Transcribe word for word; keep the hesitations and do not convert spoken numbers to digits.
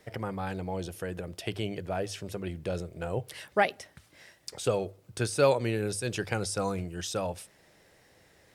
back in my mind, I'm always afraid that I'm taking advice from somebody who doesn't know. Right. So to sell, I mean, in a sense, you're kind of selling yourself